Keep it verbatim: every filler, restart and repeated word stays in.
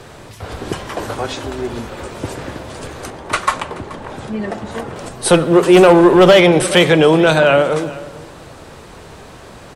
So, you know, Rudagan Freakanuna.